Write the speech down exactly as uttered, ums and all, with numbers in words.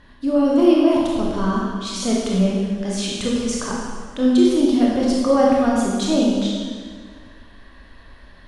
"You are very wet, Papa," she said to him as she took his cup. "Don't you think you had better go at once and change?"